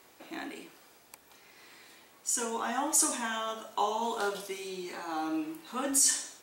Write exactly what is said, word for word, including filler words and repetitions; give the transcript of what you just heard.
handy. So I also have all of the um, hoods